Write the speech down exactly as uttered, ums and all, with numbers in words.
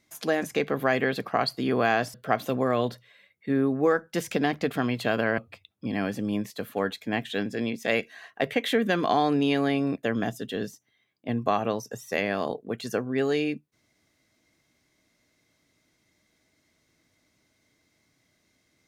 landscape of writers across the U S, perhaps the world, who work disconnected from each other, you know, as a means to forge connections. And you say, I picture them all kneeling their messages in bottles a sail, which is a really